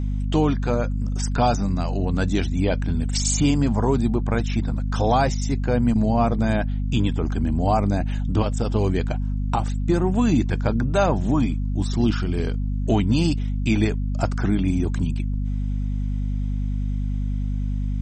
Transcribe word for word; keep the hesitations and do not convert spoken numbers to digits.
Только сказано о Надежде Яковлевне, всеми вроде бы прочитано. Классика мемуарная, и не только мемуарная, двадцатого века. А впервые-то когда вы услышали о ней или открыли ее книги?